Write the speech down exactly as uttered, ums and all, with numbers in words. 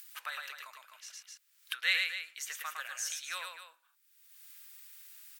of biotech companies. Today is the founder and C E O